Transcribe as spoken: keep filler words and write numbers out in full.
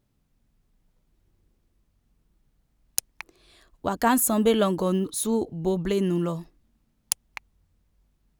Wa kan sɔ́n ɓé lɔ́ŋgɔ́ sú bɔ́ blé nu lɔ́.